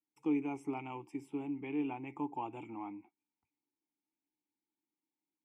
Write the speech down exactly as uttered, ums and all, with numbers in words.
Oinarrizko idazlana utzi zuen bere laneko koadernoan.